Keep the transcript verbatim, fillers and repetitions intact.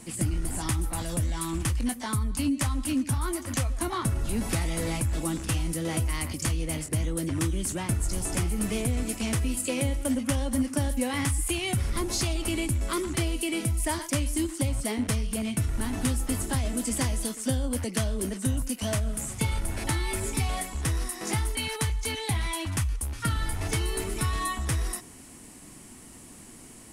You're singing the song, follow along, kicking the thong, ding dong, King Kong at the door, come on. You got it like the one candlelight. I can tell you that it's better when the mood is right. Still standing there, you can't be scared from the rub in the club, your ass is here. I'm shaking it, I'm baking it, saute, souffle, flambeing it. My groove spits fire with desire, so flow with the go and the groove to go. Step by step, tell me what you like. I do not.